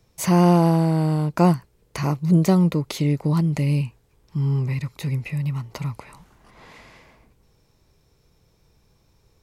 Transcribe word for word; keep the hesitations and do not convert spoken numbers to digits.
사가 다 문장도 길고 한데 음, 매력적인 표현이 많더라고요.